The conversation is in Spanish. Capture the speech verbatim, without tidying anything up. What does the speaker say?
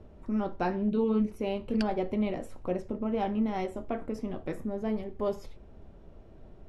no tan dulce, que no vaya a tener azúcar espolvoreada ni nada de eso, porque si no pues nos daña el postre.